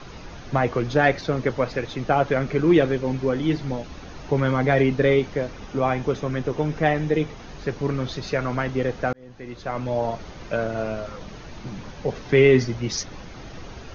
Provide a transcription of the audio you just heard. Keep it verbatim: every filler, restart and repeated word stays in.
Michael Jackson, che può essere citato, e anche lui aveva un dualismo come magari Drake lo ha in questo momento con Kendrick, seppur non si siano mai direttamente, diciamo, eh, offesi, dis-